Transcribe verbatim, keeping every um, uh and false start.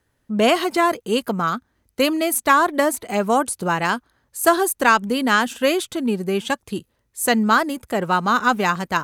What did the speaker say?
બે હજાર એકમાં તેમને સ્ટારડસ્ટ એવોર્ડ્સ દ્વારા 'સહસ્ત્રાબ્દીના શ્રેષ્ઠ નિર્દેશક'થી સન્માનિત કરવામાં આવ્યા હતા.